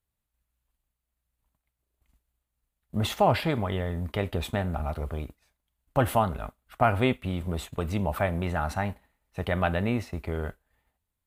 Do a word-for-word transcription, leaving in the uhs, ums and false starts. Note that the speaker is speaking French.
Je me suis fâché, moi, il y a une, quelques semaines dans l'entreprise. Pas le fun, là. Je suis pas arrivé, puis je me suis pas dit, m'ont fait une mise en scène. C'est qu'à un moment donné, c'est que